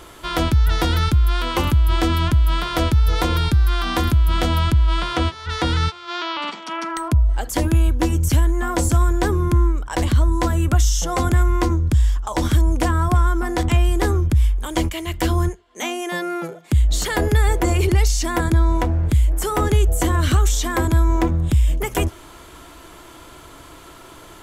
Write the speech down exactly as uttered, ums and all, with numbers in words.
أتري بيتنا وزونم أبي هلا يبشونم أو هنقاوى من أينم نونك أنا كون نينن شانا دي لشانو توني تاهو شانم نكت